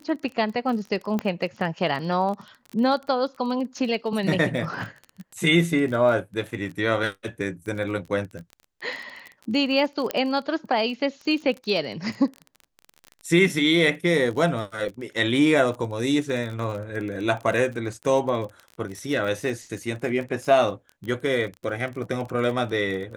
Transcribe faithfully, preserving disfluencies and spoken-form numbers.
el picante cuando estoy con gente extranjera. No, no todos comen chile como en México. Sí, sí, no, definitivamente tenerlo en cuenta. Dirías tú, en otros países sí se quieren. Sí, sí, es que, bueno, eh, mi- el hígado, como dicen, ¿no? El- las paredes del estómago, porque sí, a veces se siente bien pesado. Yo que, por ejemplo, tengo problemas de,